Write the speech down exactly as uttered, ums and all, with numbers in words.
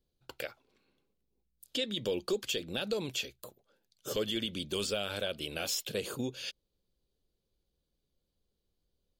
Keby bol kopček na domčeku, chodili by do záhrady na strechu